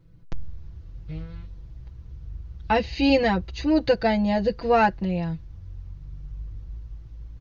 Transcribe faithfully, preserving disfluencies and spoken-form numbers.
афина почему ты такая неадекватная